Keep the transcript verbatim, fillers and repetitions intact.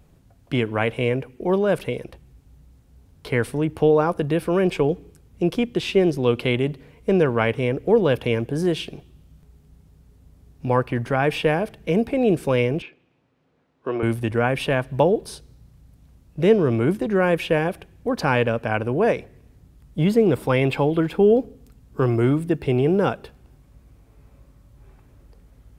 be it right hand or left hand. Carefully pull out the differential and keep the shins located in their right hand or left hand position. Mark your drive shaft and pinion flange, remove the drive shaft bolts, then remove the drive shaft or tie it up out of the way. Using the flange holder tool, remove the pinion nut.